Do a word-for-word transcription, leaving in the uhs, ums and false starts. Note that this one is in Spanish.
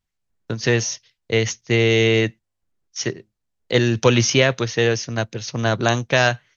Entonces, este, se- el policía pues es una persona blanca